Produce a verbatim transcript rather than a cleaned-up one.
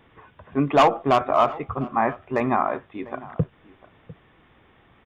Sie sind laubblattartig und meist länger als diese.